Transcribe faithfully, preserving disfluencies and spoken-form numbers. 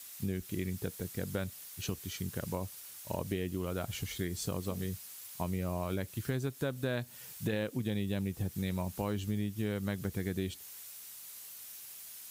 nők érintettek ebben, és ott is inkább a, a bélgyulladásos része az, ami, ami a legkifejezettebb, de, de ugyanígy említhetném a pajzsmirigy megbetegedést,